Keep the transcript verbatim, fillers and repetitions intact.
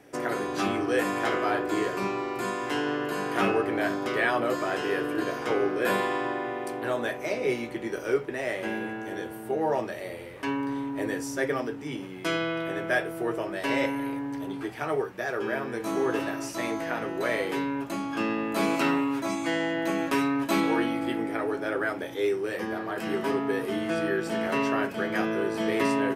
kind of a G-lick kind of idea. Kind of working that down-up idea through that whole lick. And on the A, you could do the open A, and then four on the A, and then second on the D, and then back to fourth on the A. And you could kind of work that around the chord in that same kind of way. Or you could even kind of work that around the A lick. That might be a little bit easier, so to kind of try and bring out those bass notes.